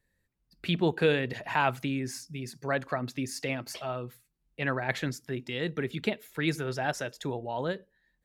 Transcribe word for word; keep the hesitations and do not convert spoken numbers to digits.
people could have these these breadcrumbs, these stamps of interactions they did. But if you can't freeze those assets to a wallet,